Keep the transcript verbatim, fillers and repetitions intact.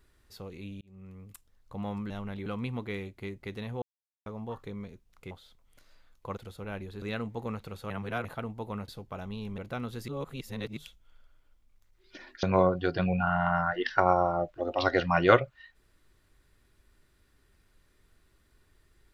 Eso, y como una lo mismo que, que, que tenés vos con vos, que, me, que cortar los horarios, es tirar un poco nuestros horarios, dejar un poco nuestro, para mí, en verdad, no sé si vos en el... tengo, yo tengo una hija, lo que pasa que es mayor.